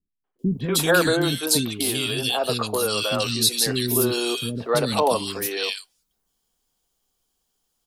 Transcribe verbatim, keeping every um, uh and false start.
Two caribous in the queue didn't have a clue that I was using their clue to write a poem for you.